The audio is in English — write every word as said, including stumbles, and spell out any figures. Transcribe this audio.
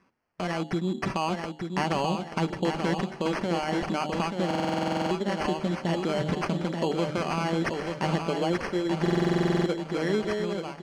And I didn't talk at all. I told her to close her eyes, not talk at all. Even as she finished that door, I put something over her eyes. I had the lights really very, very low.